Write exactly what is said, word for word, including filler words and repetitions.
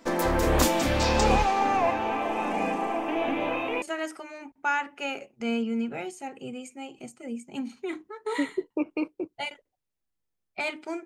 Es como un parque de Universal y Disney, este Disney. el, el punto